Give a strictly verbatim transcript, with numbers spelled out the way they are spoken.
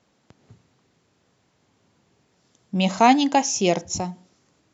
механика сердца